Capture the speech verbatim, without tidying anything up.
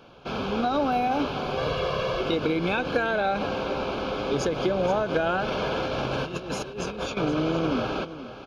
Não é. Quebrei minha cara. Esse aqui é um H dezesseis vinte e um.